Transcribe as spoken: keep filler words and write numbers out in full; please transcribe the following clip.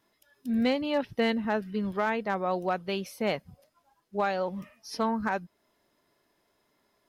Many of them have been right about what they said, while some have been wrong.